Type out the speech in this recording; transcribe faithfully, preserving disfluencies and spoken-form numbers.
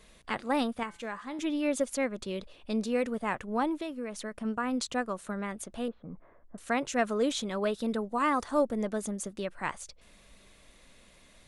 At length, after a hundred years of servitude, endured without one vigorous or combined struggle for emancipation, the French Revolution awakened a wild hope in the bosoms of the oppressed.